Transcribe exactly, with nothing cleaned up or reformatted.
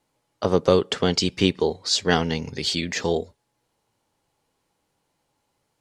of about twenty people surrounding the huge hole.